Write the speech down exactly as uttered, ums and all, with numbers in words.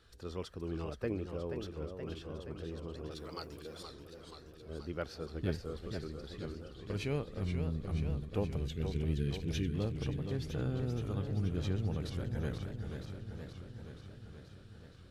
els que dominen la tècnica o els que coneixen els mecanismes i les gramàtiques, diverses d'aquestes especialitzacions. Per això, amb totes les coses de la vida és possible, però amb aquesta de la comunicació és molt estrany a veure.